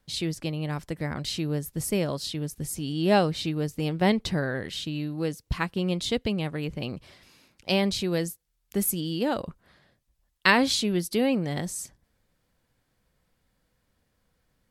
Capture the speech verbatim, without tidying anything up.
she was getting it off the ground. She was the sales. She was the C E O. She was the inventor. She was packing and shipping everything. And she was the C E O. As she was doing this,